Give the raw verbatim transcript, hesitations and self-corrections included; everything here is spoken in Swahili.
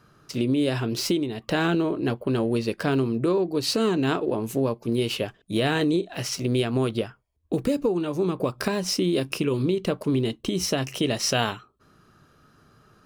asilimia hamsini na tano na kuna uwezekano mdogo sana wa mvua kunyesha, yaani asilimia moja. Upepo unavuma kwa kasi ya kilomita kumi na tisa kila saa.